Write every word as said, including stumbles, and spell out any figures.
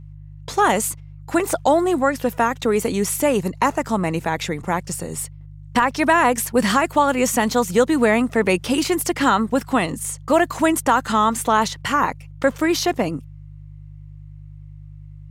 Plus, Quince only works with factories that use safe and ethical manufacturing practices. Pack your bags with high-quality essentials you'll be wearing for vacations to come with Quince. Go to quince dot com slash pack for free shipping